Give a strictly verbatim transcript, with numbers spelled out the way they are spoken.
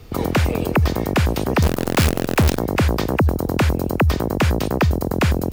Cocaine.